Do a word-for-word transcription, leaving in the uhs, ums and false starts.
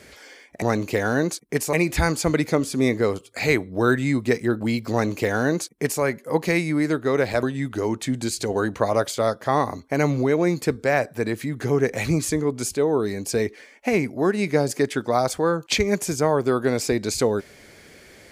Glencairns. It's like anytime somebody comes to me and goes, hey, where do you get your wee Glencairns? It's like, okay, you either go to Heather or you go to distillery products dot com. And I'm willing to bet that if you go to any single distillery and say, hey, where do you guys get your glassware? Chances are they're going to say distillery.